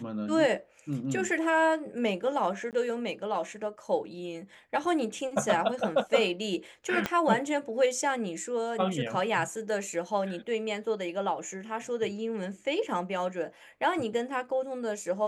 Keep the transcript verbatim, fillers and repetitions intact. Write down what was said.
么呢？你对，嗯嗯。就是他每个老师都有每个老师的口音，然后你听起来会很费力。就是他完全不会像你说你去方言。考雅思的时候，你对面坐的一个老师，他说的英文非常标准，然后你跟他沟通的时候